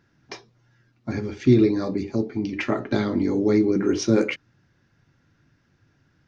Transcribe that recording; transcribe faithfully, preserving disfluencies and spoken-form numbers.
I have a feeling I'll be helping you track down your wayward researcher.